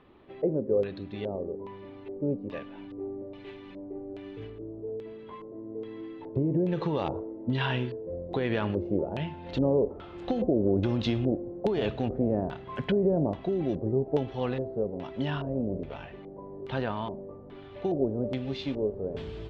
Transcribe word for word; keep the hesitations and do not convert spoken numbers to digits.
အိမ်မပြောတဲ့သူတရားလို့တွေးကြည့်လိုက်ပါဒီတွင်းတစ်ခုကအများကြီးကွဲပြားမှုရှိပါတယ်ကျွန်တော်တို့ကိုယ့်ကိုယ်ကိုယုံကြည်မှုကိုယ့်ရဲ့ confidence အတွေ့အကြုံမှာကိုယ့်ကိုဘယ်လိုပုံဖော်လဲဆိုတော့ပုံမှာအများကြီးမူတည်ပါတယ်ဒါကြောင့်ကိုယ့်ကိုယုံကြည်မှုရှိဖို့ဆိုရင်